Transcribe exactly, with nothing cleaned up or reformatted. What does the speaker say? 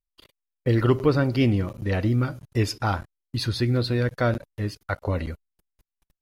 El grupo sanguíneo de Arima es A y su signo zodiacal es Acuario.